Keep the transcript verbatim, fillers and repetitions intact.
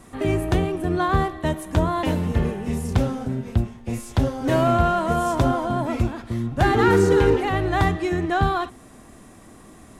These things in life that's gonna be, it's gonna be, it's gonna no, be, it's gonna be. But I sure can let you know.